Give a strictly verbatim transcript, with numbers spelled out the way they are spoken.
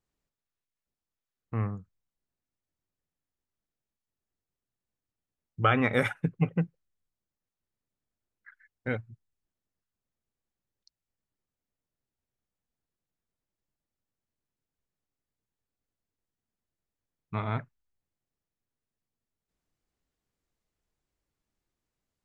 Hmm, banyak ya. Heeh.